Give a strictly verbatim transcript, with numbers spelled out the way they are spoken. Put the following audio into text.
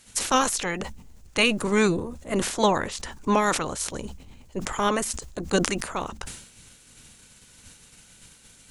Fostered, they grew and flourished marvelously and promised a goodly crop.